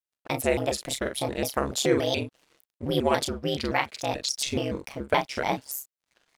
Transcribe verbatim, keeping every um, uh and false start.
and saying this prescription is from Chewy, we want to redirect it to Covetrus,